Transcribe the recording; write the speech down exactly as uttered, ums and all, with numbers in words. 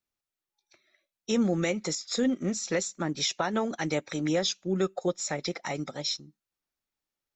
Im Moment des Zündens lässt man die Spannung an der Primärspule kurzzeitig einbrechen.